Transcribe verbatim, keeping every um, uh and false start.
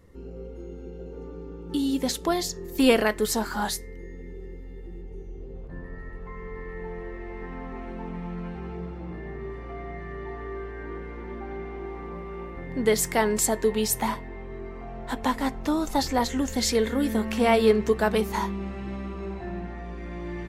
Y después cierra tus ojos. Descansa tu vista. Apaga todas las luces y el ruido que hay en tu cabeza.